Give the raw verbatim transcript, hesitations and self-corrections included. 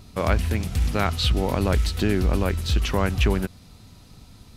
I think that's what I like to do. I like to try and join the